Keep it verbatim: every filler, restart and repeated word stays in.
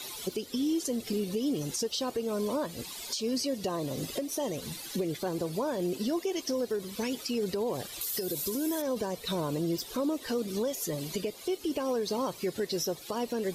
With the ease and convenience of shopping online, choose your diamond and setting. When you find the one, you'll get it delivered right to your door. Go to Blue Nile dot com and use promo code LISTEN to get fifty dollars off your purchase of five hundred